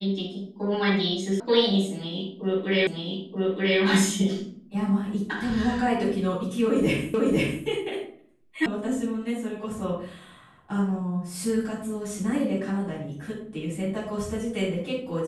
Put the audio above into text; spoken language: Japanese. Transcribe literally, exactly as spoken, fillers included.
いて結婚まで進む。かっこいいですね。うら、うらやね。うら、羨ましい。いや、まあ、一旦若い時の勢いで、勢いで私もね、それこそ、あの、就活をしないでカナダに行くっていう選択をした時点で結構